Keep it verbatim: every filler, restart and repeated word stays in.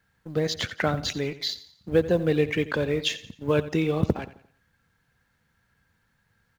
Best translates with a military courage worthy of